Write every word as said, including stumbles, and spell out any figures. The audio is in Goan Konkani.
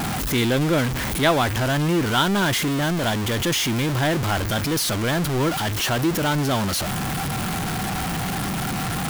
तेलंगण ह्या वाठारांनी रानां आशिल्ल्यान राज्याच्या शिमे भायर भारतांतलें सगळ्यांत व्हड आच्छादीत रान जावन आसा.